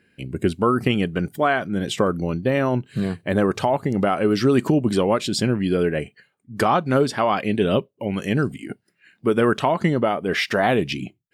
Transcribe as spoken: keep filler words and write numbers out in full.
because Burger King had been flat and then it started going down. Yeah. And they were talking about, it was really cool because I watched this interview the other day. God knows how I ended up on the interview, but they were talking about their strategy